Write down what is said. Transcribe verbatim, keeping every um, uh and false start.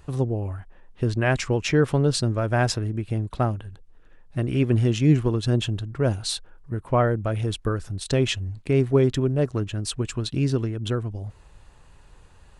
of the war, his natural cheerfulness and vivacity became clouded, and even his usual attention to dress, required by his birth and station, gave way to a negligence which was easily observable.